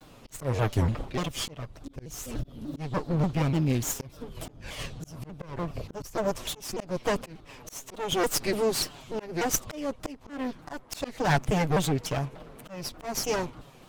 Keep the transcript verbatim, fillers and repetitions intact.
strażakiem. Pierwszy rok to jest jego ulubione miejsce z wyboru. Dostał od wczesnego taty strażacki wóz na gwiazdkę i od tej pory od trzech lat jego życia. To jest pasja